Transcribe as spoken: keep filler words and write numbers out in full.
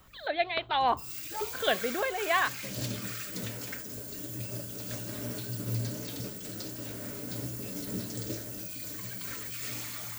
แล้วยังไงต่อเขินไปด้วยเลยอะ